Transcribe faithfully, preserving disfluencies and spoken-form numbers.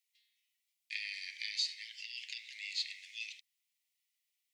as in all companies in the world.